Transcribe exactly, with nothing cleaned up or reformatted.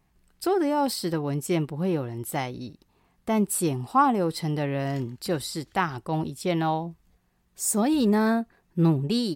做得要死的文件不会有人在意，但简化流程的人就是大功一件哦。所以呢，努力